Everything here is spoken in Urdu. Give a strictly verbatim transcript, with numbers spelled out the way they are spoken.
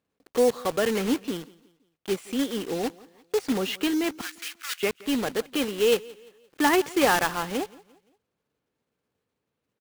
کو خبر نہیں تھی کہ سی ای او اس مشکل میں پھنسے پروجیکٹ کی مدد کے لیے فلائٹ سے آ رہا ہے؟